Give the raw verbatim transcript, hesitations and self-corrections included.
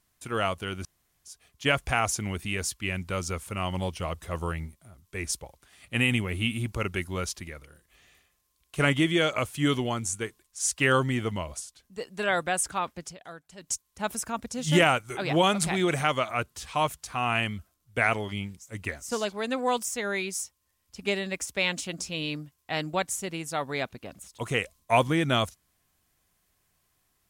that are out there. This, Jeff Passan with E S P N does a phenomenal job covering uh, baseball. And anyway, he he put a big list together. Can I give you a, a few of the ones that scare me the most? Th- that are our best competition, our t- t- toughest competition? Yeah, the oh, yeah. ones okay. we would have a, a tough time battling against. So, like, we're in the World Series to get an expansion team, and what cities are we up against? Okay, oddly enough,